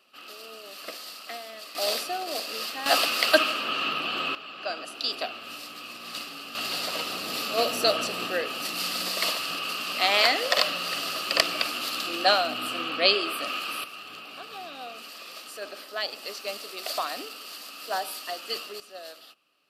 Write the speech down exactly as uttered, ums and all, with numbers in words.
And also we have got a mosquito. All sorts of fruit. And nuts and raisins. Oh. So the flight is going to be fun. Plus I did reserve